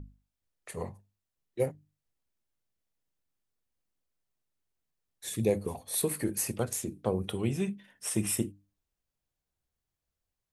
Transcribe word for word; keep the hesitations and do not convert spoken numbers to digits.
tu vois. Là, je suis d'accord. Sauf que c'est pas que c'est pas autorisé, c'est que c'est